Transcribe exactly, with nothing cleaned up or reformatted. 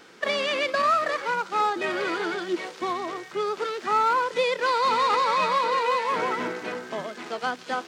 노래하는 볶음 다리로 어쩌가짜